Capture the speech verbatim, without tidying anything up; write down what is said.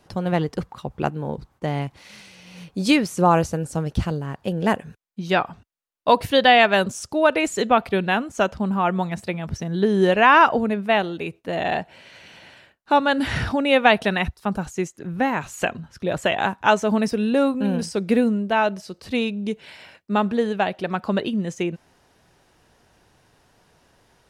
Hon är väldigt uppkopplad mot eh, ljusvarelsen som vi kallar änglar. Ja. Och Frida är även skådis i bakgrunden så att hon har många strängar på sin lyra och hon är väldigt eh, ja men hon är verkligen ett fantastiskt väsen skulle jag säga. Alltså hon är så lugn, mm. så grundad, så trygg. Man blir verkligen, man kommer in i sin